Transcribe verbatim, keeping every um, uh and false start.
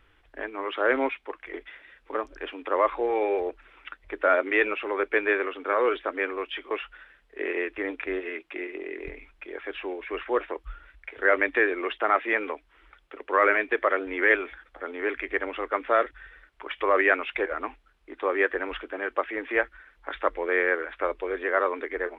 ¿eh? No lo sabemos porque, bueno, es un trabajo que también no solo depende de los entrenadores, también los chicos eh, tienen que, que, que hacer su, su esfuerzo, que realmente lo están haciendo, pero probablemente para el nivel, para el nivel que queremos alcanzar, pues todavía nos queda, ¿no? Y todavía tenemos que tener paciencia hasta poder, hasta poder llegar a donde queremos.